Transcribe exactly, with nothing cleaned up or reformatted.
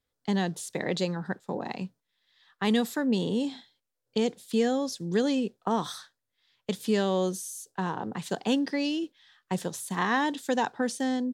in a disparaging or hurtful way. I know for me, it feels really, ugh, it feels, um, I feel angry. I feel sad for that person.